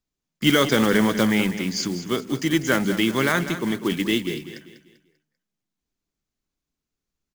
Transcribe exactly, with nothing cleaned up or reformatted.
Pilotano remotamente i S U V utilizzando dei volanti come quelli dei gamer.